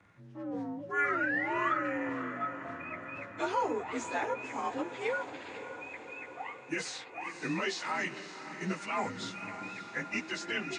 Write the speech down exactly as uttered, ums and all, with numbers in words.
Oh, is that a problem here? Yes, the mice hide in the flowers and eat the stems